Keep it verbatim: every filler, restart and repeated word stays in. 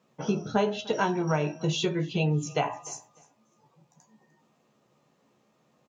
He pledged to underwrite the Sugar King's debts.